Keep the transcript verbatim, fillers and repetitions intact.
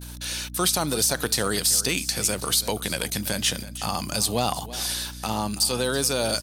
First time that a Secretary of State has ever spoken at a convention um, as well. Um, so there is a